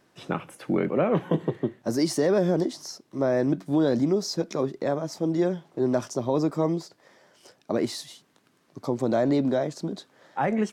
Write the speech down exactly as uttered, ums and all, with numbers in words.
ich nachts tue, oder? Also ich selber höre nichts. Mein Mitbewohner Linus hört, glaube ich, eher was von dir, wenn du nachts nach Hause kommst. Aber ich, ich bekomme von deinem Leben gar nichts mit. Eigentlich